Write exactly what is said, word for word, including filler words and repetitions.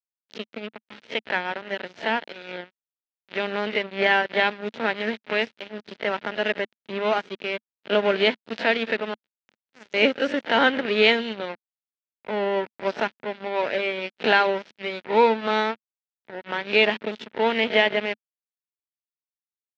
y que mis papás se cagaron de risa. Eh, yo no entendía ya muchos años después, es un chiste bastante repetitivo, así que lo volví a escuchar y fue como, de esto se estaban riendo. O cosas como eh, clavos de goma, o mangueras con chupones, ya, ya me